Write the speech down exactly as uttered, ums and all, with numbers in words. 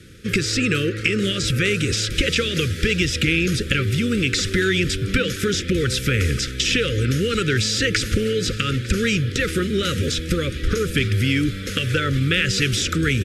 Casino in Las Vegas. Catch all the biggest games at a viewing experience built for sports fans. Chill in one of their six pools on three different levels for a perfect view of their massive screen.